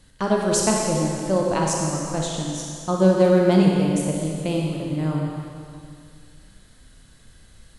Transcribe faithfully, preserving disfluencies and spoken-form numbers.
Out of respect to him, Philip asked more questions, although there were many things that he fain would have known.